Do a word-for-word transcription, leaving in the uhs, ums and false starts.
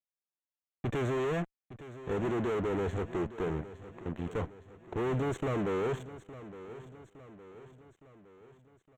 비틀즈의 에브리데이 어드에 수록되어 있던 곡이죠. 골든 슬럼버스.